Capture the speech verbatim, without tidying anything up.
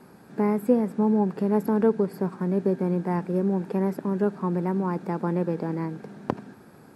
بعضی از ما ممکن است آن را گستاخانه بدانیم، بقیه ممکن است آن را کاملا مؤدبانه بدانند.